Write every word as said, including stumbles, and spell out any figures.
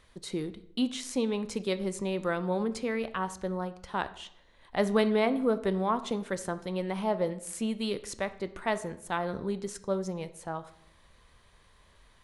each seeming to give his neighbor a momentary aspen-like touch, as when men who have been watching for something in the heavens see the expected present silently disclosing itself.